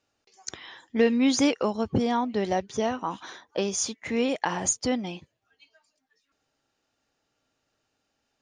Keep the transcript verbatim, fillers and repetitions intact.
Le Musée européen de la bière est situé à Stenay.